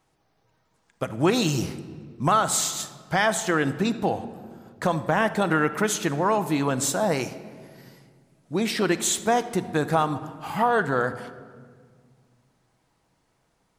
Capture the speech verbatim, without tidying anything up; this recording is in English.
But we must, pastor and people, come back under a Christian worldview and say, we should expect it to become harder